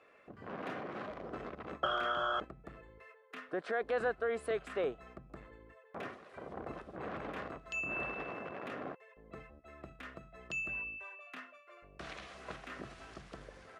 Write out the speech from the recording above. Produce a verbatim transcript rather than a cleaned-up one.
The trick is a three sixty.